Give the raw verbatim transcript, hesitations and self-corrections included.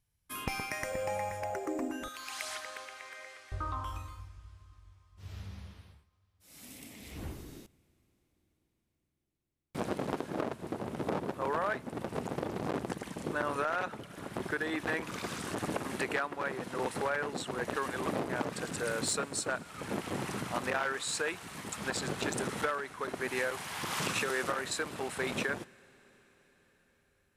Alright, now there, good evening, from Deganwy in North Wales. We're currently looking out at a sunset on the Irish Sea. This is just a very quick video to show you a very simple feature.